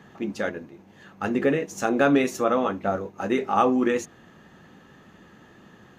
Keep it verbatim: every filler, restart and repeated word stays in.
పించాడండి. అందుకనే సంగమేశ్వరం అంటారు. అది ఆ ఊరే.